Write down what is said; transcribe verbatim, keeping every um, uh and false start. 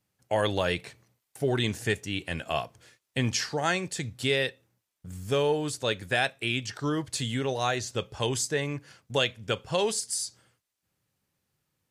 are like forty and fifty and up, and trying to get those, like that age group, to utilize the posting, like the posts